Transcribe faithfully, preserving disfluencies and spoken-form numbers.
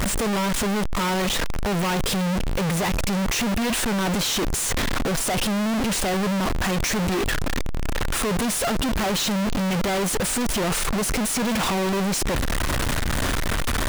as the life of a pirate or Viking exacting tribute from other ships or sacking them if they would not pay tribute. For this occupation in the days of Frithjof was considered wholly respectable.